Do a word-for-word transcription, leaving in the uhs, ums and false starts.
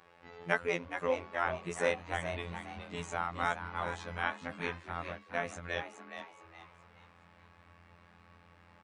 นักเรียนโครงการพิเศษแห่งหนึ่งที่สามารถเอาชนะนักเรียนฮาร์วาร์ดได้สำเร็จ